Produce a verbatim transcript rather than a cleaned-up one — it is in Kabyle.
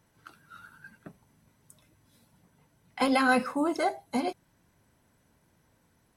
Ala akud ara